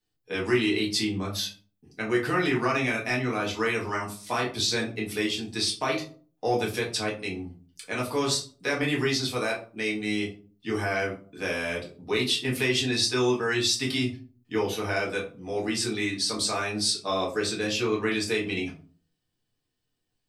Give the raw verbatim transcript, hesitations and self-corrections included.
uh, really eighteen months. And we're currently running at an annualized rate of around five percent inflation, despite all the Fed tightening. And of course, there are many reasons for that. Namely, you have that wage inflation is still very sticky. You also have that more recently some signs of residential real estate, meaning